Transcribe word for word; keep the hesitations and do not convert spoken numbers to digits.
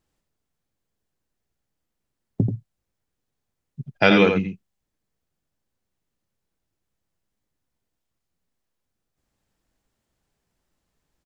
حلوة دي.